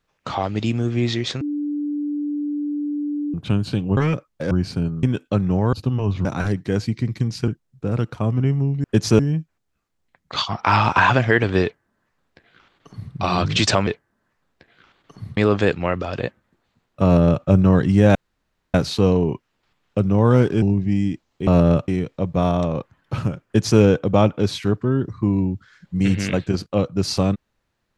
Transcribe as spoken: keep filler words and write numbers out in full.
comedy movies or something. I'm trying to think. What recent? In Anora's the most. I guess you can consider that a comedy movie. It's a. I haven't heard of it. Uh, could you tell me, me a little bit more about it? Uh, Anora, yeah. So, Anora is a movie uh about. It's a about a stripper who meets mm-hmm. like this uh the son